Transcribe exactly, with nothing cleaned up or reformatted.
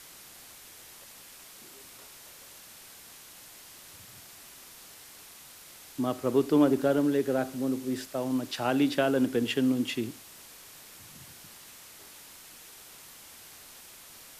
మా ప్రభుత్వం అధికారంలోకి రాకమునుపు ఇస్తా ఉన్న చాలీ చాలని పెన్షన్ నుంచి